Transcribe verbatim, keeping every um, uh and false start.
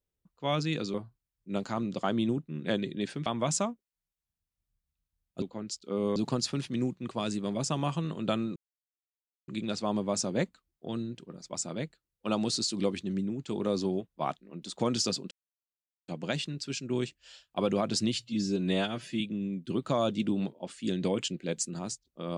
quasi. Also, und dann kamen drei Minuten, äh, nee, nee fünf am Wasser. Also du konntest, äh, du konntest fünf Minuten quasi beim Wasser machen und dann ging das warme Wasser weg und, oder das Wasser weg. Und dann musstest du, glaube ich, eine Minute oder so warten. Und du konntest das unterbrechen zwischendurch, aber du hattest nicht diese nervigen Drücker, die du auf vielen deutschen Plätzen hast. Äh,